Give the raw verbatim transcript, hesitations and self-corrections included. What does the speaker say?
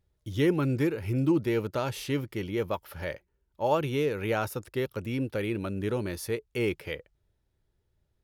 یہ مندر ہندو دیوتا شیو کے لیے وقف ہے اور یہ ریاست کے قدیم ترین مندروں میں سے ایک ہے۔